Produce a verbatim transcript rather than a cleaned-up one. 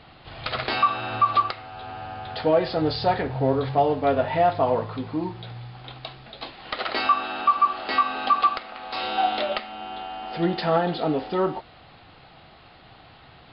Twice on the second quarter, followed by the half-hour cuckoo. Three times on the third quarter.